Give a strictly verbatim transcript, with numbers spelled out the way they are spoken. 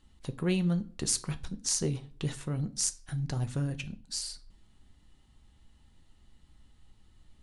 agreement, discrepancy, difference, and divergence.